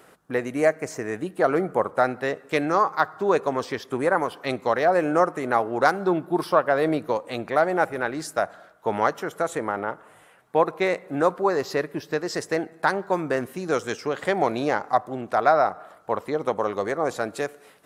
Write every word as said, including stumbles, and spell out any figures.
le diría que se dedique a lo importante, que no actúe como si estuviéramos en Corea del Norte inaugurando un curso académico en clave nacionalista, como ha hecho esta semana, porque no puede ser que ustedes estén tan convencidos de su hegemonía, apuntalada, por cierto, por el Gobierno de Sánchez,